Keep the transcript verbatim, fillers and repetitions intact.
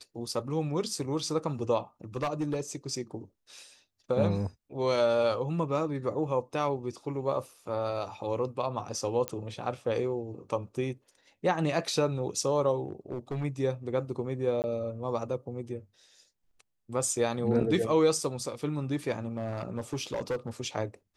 وساب لهم ورث. الورث ده كان بضاعة، البضاعة دي اللي هي السيكو سيكو، فاهم؟ اه. و- وهم بقى بيبيعوها وبتاع، وبيدخلوا بقى في حوارات بقى مع عصابات ومش عارفة ايه وتنطيط. يعني اكشن واثارة و- وكوميديا، بجد كوميديا ما بعدها كوميديا. بس يعني لا ده ونضيف جامد. قوي يا اسطى، مس- فيلم نضيف يعني، ما ما فيهوش لقطات، ما فيهوش حاجة.